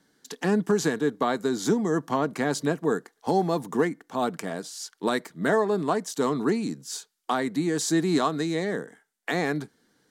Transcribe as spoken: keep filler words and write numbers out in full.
and presented by the Zoomer Podcast Network, home of great podcasts like Marilyn Lightstone Reads, Idea City on the Air, and